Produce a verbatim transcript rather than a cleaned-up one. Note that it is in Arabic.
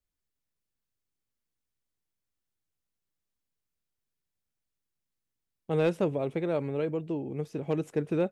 انا لسه على فكره من رايي برضو نفس الحوار السكريبت ده.